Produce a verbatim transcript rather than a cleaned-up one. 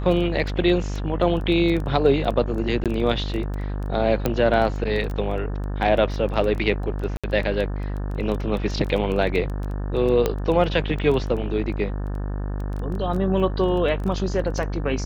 এখন এক্সপিরিয়েন্স মোটামুটি ভালোই আপাতত, যেহেতু নিউ আসছি। আহ, এখন যারা আছে তোমার হায়ার আপসরা ভালোই বিহেভ করতেছে, দেখা যাক এই নতুন অফিসটা কেমন লাগে। তো তোমার চাকরির কি অবস্থা বন্ধু ওইদিকে? বন্ধু আমি মূলত এক মাস হয়েছে একটা চাকরি পাইছি।